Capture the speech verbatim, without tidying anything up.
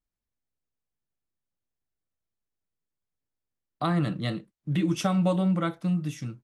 Aynen, yani bir uçan balon bıraktığını düşün.